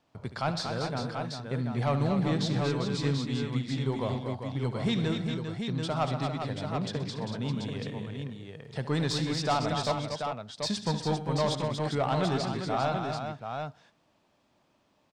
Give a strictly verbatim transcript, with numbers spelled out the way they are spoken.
begrænset adgang. Jamen, vi har jo nogle virksomheder, hvor de siger, at vi, vi, vi, lukker, vi lukker helt ned, vi lukker helt ned, så har vi det, vi kalder undtagelse, hvor man egentlig kan gå ind og sige, at starten og stop tidspunkt på, hvornår skal vi køre anderledes, end vi plejer.